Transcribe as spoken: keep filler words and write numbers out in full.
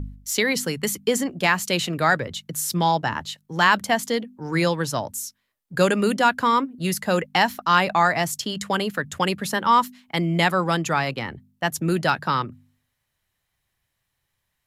Seriously, this isn't gas station garbage. It's small batch, lab-tested, real results. Go to mood dot com, use code F I R S T twenty for twenty percent off, and never run dry again. That's mood dot com.